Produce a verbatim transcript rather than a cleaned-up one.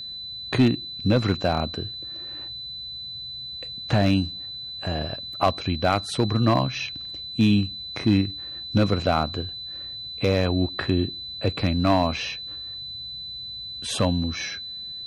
que, na verdade, tem uh, autoridade sobre nós e que, na verdade, é o que a quem nós somos